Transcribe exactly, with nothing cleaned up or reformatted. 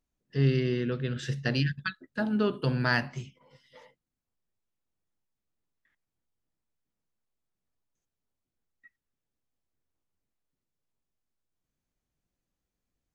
Eh, lo que nos estaría faltando, tomate.